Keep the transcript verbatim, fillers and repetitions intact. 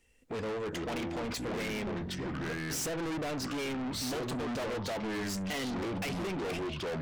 with over twenty points per game, seven rebounds a game, multiple double-doubles, and I think